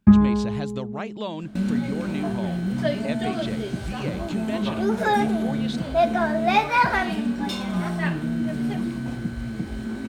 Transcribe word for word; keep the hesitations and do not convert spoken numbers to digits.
Mesa has the right loan for your new home. So F H A, V A, conventional. Before you start.